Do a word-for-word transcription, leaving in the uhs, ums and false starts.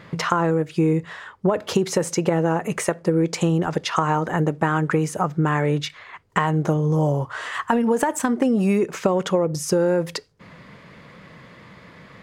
Tire of you. What keeps us together except the routine of a child and the boundaries of marriage and the law? I mean, was that something you felt or observed